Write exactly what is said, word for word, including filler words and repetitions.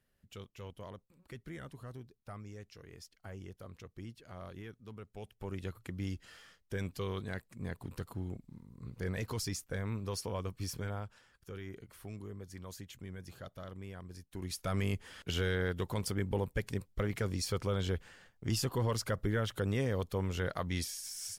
čo, čo to, ale keď príde na tú chatu, tam je čo jesť, aj je tam čo piť a je dobre podporiť ako keby tento nejak, nejakú takú, ten ekosystém doslova do písmena, ktorý funguje medzi nosičmi, medzi chatármi a medzi turistami, že dokonca by bolo pekne prvýkrát vysvetlené, že vysokohorská prirážka nie je o tom, že aby